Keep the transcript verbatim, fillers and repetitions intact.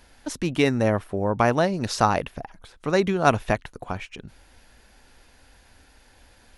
Let us begin, therefore, by laying aside facts, for they do not affect the question.